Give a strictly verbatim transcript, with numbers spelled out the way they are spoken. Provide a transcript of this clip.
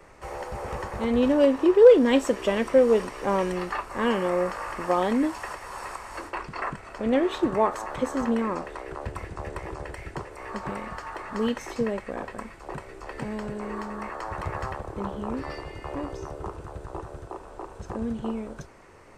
And, you know, it'd be really nice if Jennifer would, um, I don't know, run. Whenever she walks, it pisses me off. Okay. Leads to, like, wherever. Uh, in here? Oops. Let's go in here. Let's